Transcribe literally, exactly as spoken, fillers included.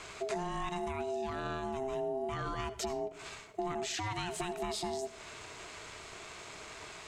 I'm sure they think this is